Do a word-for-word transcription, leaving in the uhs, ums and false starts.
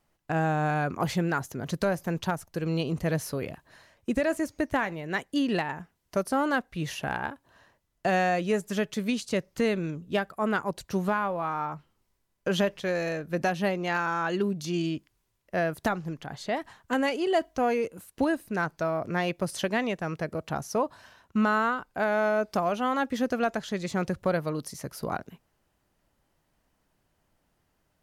osiemnastym. Znaczy to jest ten czas, który mnie interesuje. I teraz jest pytanie, na ile to, co ona pisze, jest rzeczywiście tym, jak ona odczuwała rzeczy, wydarzenia, ludzi w tamtym czasie, a na ile to wpływ na to, na jej postrzeganie tamtego czasu ma to, że ona pisze to w latach sześćdziesiątych po rewolucji seksualnej.